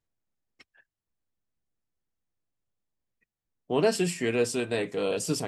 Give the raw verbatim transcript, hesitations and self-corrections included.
我那时学的是那个市场